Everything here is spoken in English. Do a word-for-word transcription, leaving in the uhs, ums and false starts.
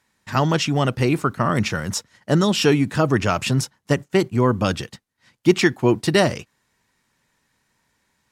how much you want to pay for car insurance, and they'll show you coverage options that fit your budget. Get your quote today